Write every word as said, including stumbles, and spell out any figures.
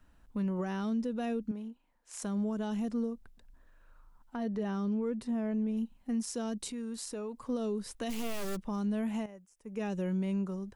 when round about me, somewhat I had looked, I downward turned me, and saw two so close the hair upon their heads together mingled,